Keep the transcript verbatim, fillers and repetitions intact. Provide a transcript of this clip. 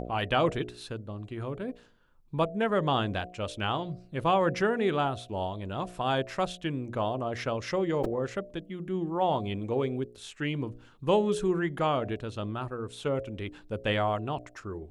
"I doubt it," said Don Quixote. "But never mind that just now. If our journey lasts long enough, I trust in God I shall show your worship that you do wrong in going with the stream of those who regard it as a matter of certainty that they are not true.